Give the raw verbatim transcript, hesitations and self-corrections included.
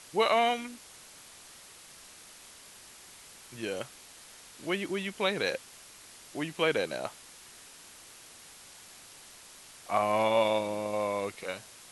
Well, um, yeah. Where you where you play that? Where you play that now? Oh, okay.